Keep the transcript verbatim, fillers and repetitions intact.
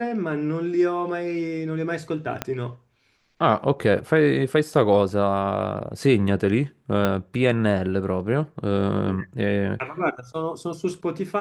ma non li ho mai, non li ho mai ascoltati, no. Ah, ok, fai, fai sta cosa, segnateli, eh, P N L proprio, eh, e- Ah, ma guarda, sono, sono su Spotify